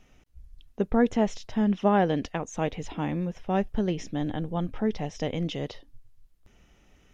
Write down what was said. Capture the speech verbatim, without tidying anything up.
The protest turned violent outside his home with five policemen and one protester injured.